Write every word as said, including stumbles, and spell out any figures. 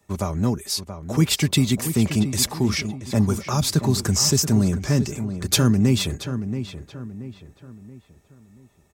without notice. Quick strategic thinking is crucial, and with obstacles consistently impending, determination